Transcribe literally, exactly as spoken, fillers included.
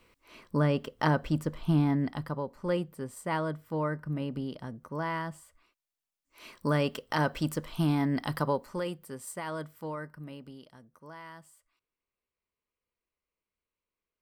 like a pizza pan, a couple plates, a salad fork, maybe a glass. Like a pizza pan, a couple plates, a salad fork, maybe a glass.